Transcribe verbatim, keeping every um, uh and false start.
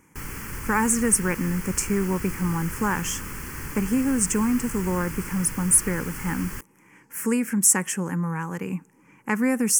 For as it is written, the two will become one flesh. But he who is joined to the Lord becomes one spirit with him. Flee from sexual immorality. Every other sin